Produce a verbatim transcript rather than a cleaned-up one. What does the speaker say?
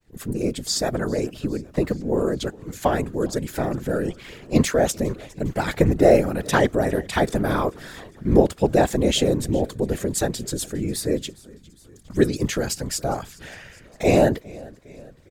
From the age of seven or eight, he would think of words or find words that he found very interesting, and back in the day on a typewriter, type them out, multiple definitions, multiple different sentences for usage, really interesting stuff. And